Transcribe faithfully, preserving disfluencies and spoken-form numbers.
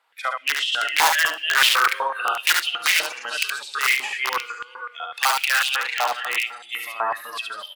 companies dot net, or uh, Facebook, my first page, or uh, podcast, or account page, you find Israel.